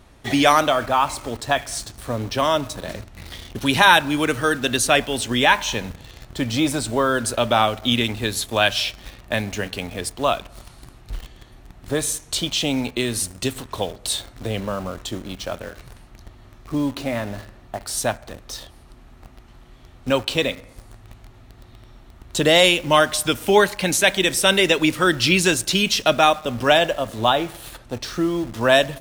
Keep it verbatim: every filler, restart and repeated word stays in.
beyond our gospel text from John today. If we had, we would have heard the disciples' reaction to Jesus' words about eating his flesh and drinking his blood. "This teaching is difficult," they murmur to each other. "Who can accept it?" No kidding. Today marks the fourth consecutive Sunday that we've heard Jesus teach about the bread of life, the true bread